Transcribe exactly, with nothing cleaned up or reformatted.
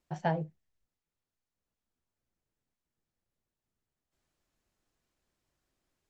Hay.